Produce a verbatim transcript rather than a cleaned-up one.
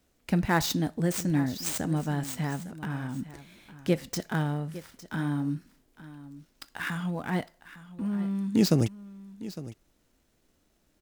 compassionate listeners. Some of us have um, gift of um, how I. Mm, you sound like you sound like